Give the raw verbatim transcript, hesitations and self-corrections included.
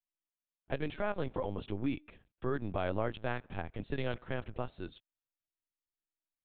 I'd been traveling for almost a week, burdened by a large backpack and sitting on cramped buses.